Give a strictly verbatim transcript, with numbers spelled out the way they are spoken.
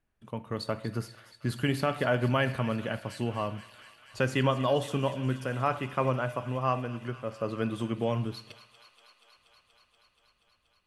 Kon Kurosaki. Das, dieses Königs Haki allgemein kann man nicht einfach so haben. Das heißt, jemanden auszunocken mit seinem Haki kann man einfach nur haben, wenn du Glück hast, also wenn du so geboren bist.